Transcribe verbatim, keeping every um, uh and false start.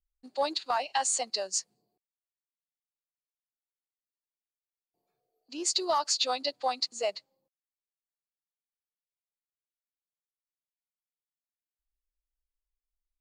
point Y as centers. These two arcs joined at point Z.